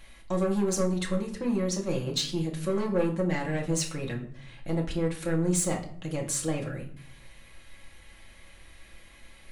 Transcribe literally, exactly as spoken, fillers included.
Although he was only twenty-three years of age, he had fully weighed the matter of his freedom and appeared firmly set against slavery.